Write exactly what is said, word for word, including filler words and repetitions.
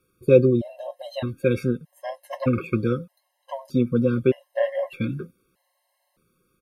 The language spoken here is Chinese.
再度引导本项赛事取得暨国家杯代表权。